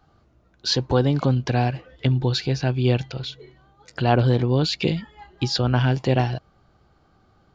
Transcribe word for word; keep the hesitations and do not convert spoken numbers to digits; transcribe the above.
Se puede encontrar en bosques abiertos, claros del bosque y zonas alteradas.